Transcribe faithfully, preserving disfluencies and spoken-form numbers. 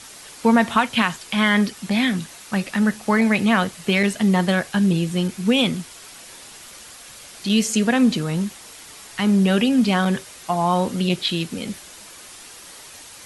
for my podcast. And bam, like I'm recording right now. There's another amazing win. Do you see what I'm doing? I'm noting down all the achievements.